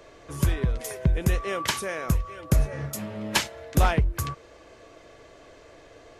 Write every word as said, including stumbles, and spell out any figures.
In the M-Town, like